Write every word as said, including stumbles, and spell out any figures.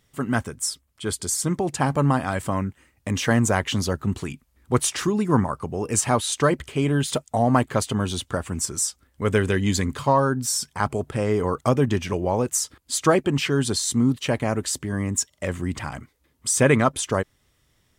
different methods. Just a simple tap on my iPhone and transactions are complete. What's truly remarkable is how Stripe caters to all my customers' preferences. Whether they're using cards, Apple Pay, or other digital wallets, Stripe ensures a smooth checkout experience every time. Setting up Stripe